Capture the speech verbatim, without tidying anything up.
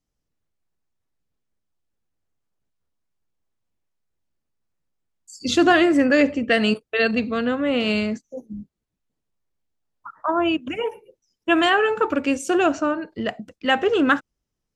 Yo también siento que es Titanic, pero tipo, no me... Ay, ¿ves? Pero me da bronca porque solo son la, la peli más